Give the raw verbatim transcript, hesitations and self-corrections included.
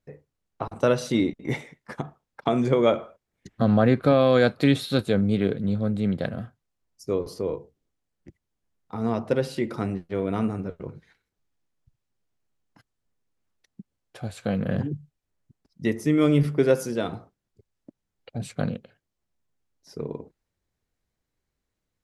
新しいか感情が、まあ、マリカをやってる人たちを見る日本人みたいな。そうそう。あの新しい感情が何なんだろう。確かにね。絶妙に複雑じゃん。確かに。そう。